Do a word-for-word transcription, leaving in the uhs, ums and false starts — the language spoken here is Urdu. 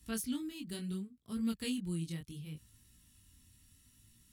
فصلوں میں گندم اور مکئی بوئی جاتی ہے۔